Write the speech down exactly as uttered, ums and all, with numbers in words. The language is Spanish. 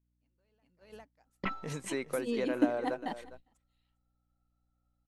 De la casa. Sí, cualquiera, sí. La verdad, la verdad.